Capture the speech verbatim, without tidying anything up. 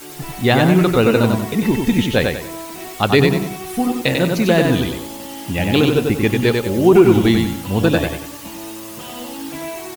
യാനയുടെ പ്രകടനം എനിക്ക് ഒത്തിരി ഇഷ്ടമായി. അദ്ദേഹം ഫുൾ എനർജിയിലായിരുന്നില്ലേ. ഞങ്ങളെടുത്ത ടിക്കറ്റിന്റെ ഓരോ രൂപയും മുതലായി.